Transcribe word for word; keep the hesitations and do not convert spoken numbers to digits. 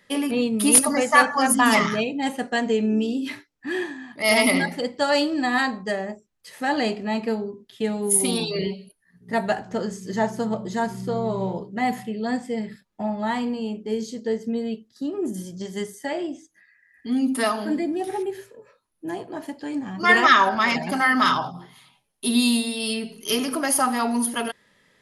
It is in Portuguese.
ele Menina, quis começar a cozinhar. Eu trabalhei nessa pandemia, mas não É, afetou em nada. Te falei, né, que eu, que eu sim, traba- tô- já sou, já sou, né, freelancer online desde dois mil e quinze, dezesseis. então, Pandemia para mim não, não afetou em nada, graças normal, uma a época Deus. normal. E ele começou a ver alguns programas